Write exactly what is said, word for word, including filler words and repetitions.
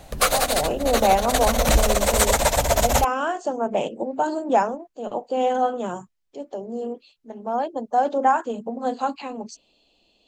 Có mỗi người bạn ở một phần mềm thì đến đó xong rồi bạn cũng có hướng dẫn thì ok hơn nhờ. Chứ tự nhiên mình mới mình tới chỗ đó thì cũng hơi khó khăn một xíu.